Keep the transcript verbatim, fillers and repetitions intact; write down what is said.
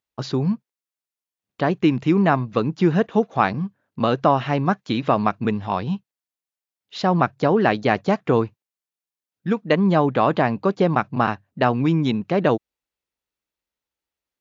xuống. Trái tim Thiếu Nam vẫn chưa hết hốt hoảng, mở to hai mắt chỉ vào mặt mình hỏi. Sao mặt cháu lại già chát rồi? Lúc đánh nhau rõ ràng có che mặt mà, Đào Nguyên nhìn cái đầu